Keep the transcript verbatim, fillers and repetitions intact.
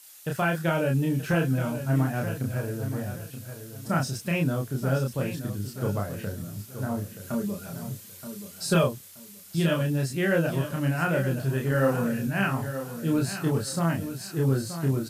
if I've got a new treadmill, I might have a competitive advantage. It's not sustained though, because the other place could just go buy a treadmill. Now we, now we both have one. So, you know, in this era that we're coming out of into the era we're in now, it was it was science. It was it was